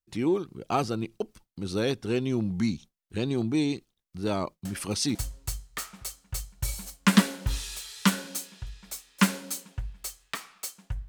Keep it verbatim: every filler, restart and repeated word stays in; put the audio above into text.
טיול, ואז אני, אופ, מזהה את רניום B. רניום B זה המפרסי.